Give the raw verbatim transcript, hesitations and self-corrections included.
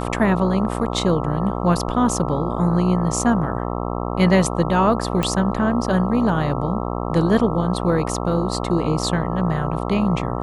traveling for children was possible only in the summer, and as the dogs were sometimes unreliable, the little ones were exposed to a certain amount of danger.